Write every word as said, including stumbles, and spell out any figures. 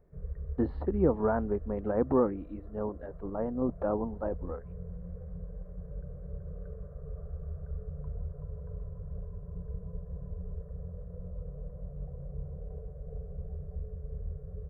The City of Randwick main library is known as the Lionel Bowen Library.